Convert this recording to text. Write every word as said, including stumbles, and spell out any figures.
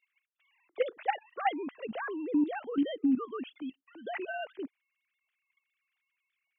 Ist das bei den vergangenen Jahrhunderten gerutscht, sich zu sein Öfen?